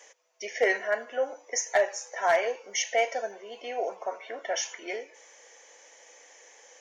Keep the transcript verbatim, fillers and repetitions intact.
Die Filmhandlung ist als Teil im späteren Video- und Computerspiel